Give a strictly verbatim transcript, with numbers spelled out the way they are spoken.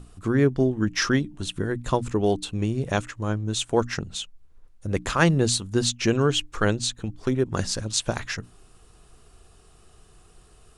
agreeable retreat was very comfortable to me after my misfortunes, and the kindness of this generous prince completed my satisfaction.